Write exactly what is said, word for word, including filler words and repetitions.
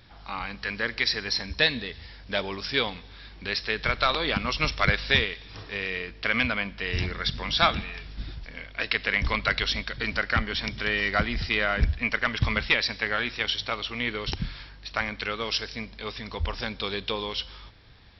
a entender que se desentende da evolución deste tratado e a nos nos parece eh, tremendamente irresponsable. Eh, hai que ter en conta que os intercambios entre Galicia, intercambios comerciais entre Galicia e os Estados Unidos están entre o dous e o cinco por cento de todos